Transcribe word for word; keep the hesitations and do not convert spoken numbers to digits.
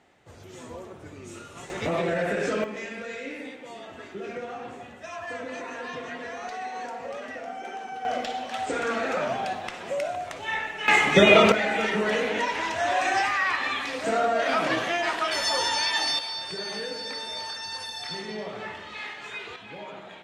Okay, so hand please. Look up. Turn right up. Turn back to the green. Turn around. Judges, give me one. One.